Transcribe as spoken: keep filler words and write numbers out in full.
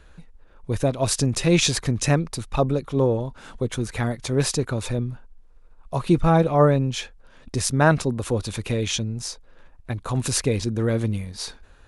with that ostentatious contempt of public law which was characteristic of him, occupied Orange, dismantled the fortifications, and confiscated the revenues.